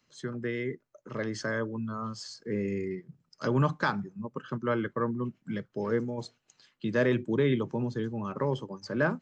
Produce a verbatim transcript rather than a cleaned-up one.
opción de realizar algunas, eh, algunos cambios, ¿no? Por ejemplo, al cordon bleu le podemos quitar el puré y lo podemos servir con arroz o con ensalada.